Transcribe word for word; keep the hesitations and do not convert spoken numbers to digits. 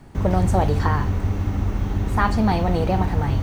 คุณนนท์สวัสดีค่ะทราบใช่ไหมวันนี้เรียกมาทำไม